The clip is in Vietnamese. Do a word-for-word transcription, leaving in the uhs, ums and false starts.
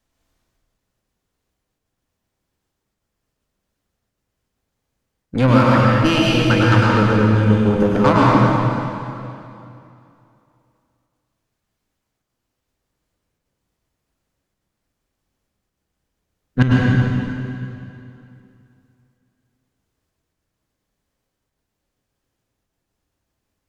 Nhưng mà khi mày học được được từ đó ừ.